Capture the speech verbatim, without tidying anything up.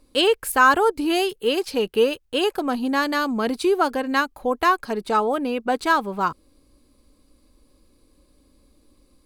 એક સારો ધ્યેય એ છે કે એક મહિનાના મરજી વગરના ખોટા ખર્ચાઓને બચાવવા.